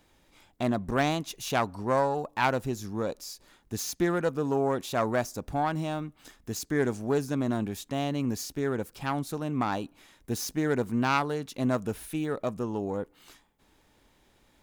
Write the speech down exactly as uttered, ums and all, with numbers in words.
and a branch shall grow out of his roots. The Spirit of the Lord shall rest upon him, the Spirit of wisdom and understanding, the Spirit of counsel and might, the Spirit of knowledge and of the fear of the Lord.